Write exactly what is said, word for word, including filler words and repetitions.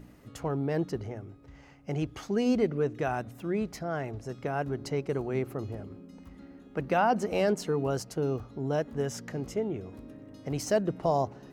tormented him. And he pleaded with God three times that God would take it away from him. But God's answer was to let this continue. And he said to Paul,